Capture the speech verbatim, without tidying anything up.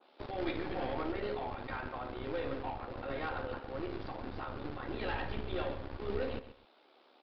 โควิดเขาบอกว่ามันไม่ได้ออกอาการตอนนี้เว้ยมันออกระยะหลังๆวันที่สิบสอง สิบสามขึ้นไปนี่แหละอาทิตย์เดียวคือเรื่อง